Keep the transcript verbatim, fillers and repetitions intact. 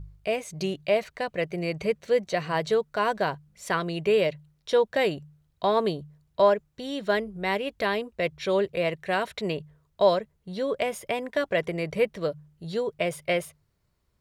S D F का प्रतिनिधित्व जहाजों कागा, सामीडेयर, चोकई, औमी और P one maritime petrol aircraft ने और यू एस एन का प्रतिनिधित्व यू एस एस